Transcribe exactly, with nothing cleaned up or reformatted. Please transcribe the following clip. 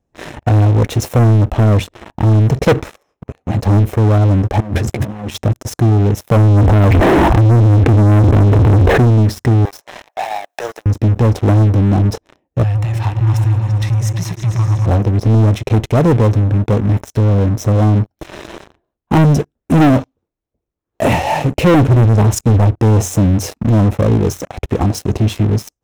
uh, which is falling apart. And the clip went on for a while, and the parent was giving out that the school is falling apart, and then going around and they're doing three new schools, uh, buildings being built around them, and uh, they've had nothing. And he specifically brought up, well, there was a new Educate Together building being built next door, and so on. And, you know, uh, Kieran was asking about this, and, you know, Freddie was, to be honest with you, she was